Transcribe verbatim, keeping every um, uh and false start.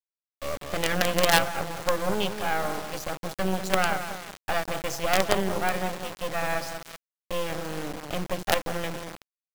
tener una idea a lo mejor única o que se ajuste mucho a, a las necesidades del lugar en el que quieras eh, empezar con un,